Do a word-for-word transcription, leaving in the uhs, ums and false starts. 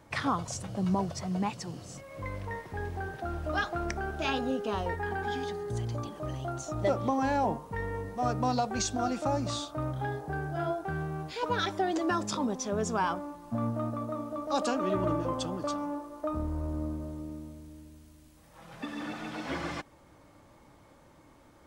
cast the molten metals. Well, there you go. A beautiful set of dinner plates. Look, my owl. My, my lovely smiley face. Well, how about I throw in the meltometer as well? I don't really want a meltometer.